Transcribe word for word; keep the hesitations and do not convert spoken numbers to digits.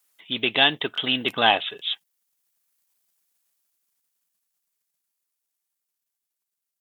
He began to clean the glasses.